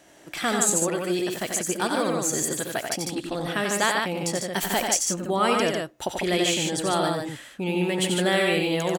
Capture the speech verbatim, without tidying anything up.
cancer, what are the effects of the other illnesses that are affecting people, and how is that going to affect the wider population as well? And you know, you mentioned malaria, you know, all